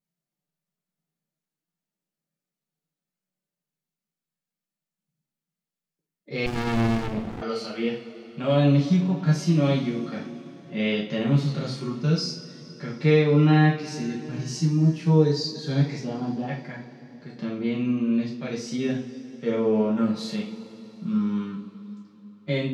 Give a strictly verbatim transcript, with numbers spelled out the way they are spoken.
Eh, no lo sabía. No, en México casi no hay yuca. Eh, tenemos otras frutas. Creo que una que se le parece mucho es, es una que se llama yaca, que también es parecida, pero no lo sé. Mm, en